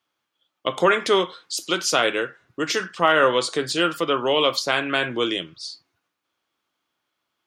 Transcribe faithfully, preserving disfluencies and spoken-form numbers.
According to Splitsider, Richard Pryor was considered for the role of Sandman Williams.